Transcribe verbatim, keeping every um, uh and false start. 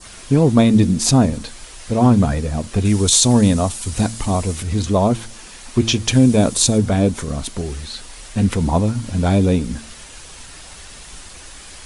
The old man didn't say it, but I made out that he was sorry enough for that part of his life which had turned out so bad for us boys, and for Mother and Aileen.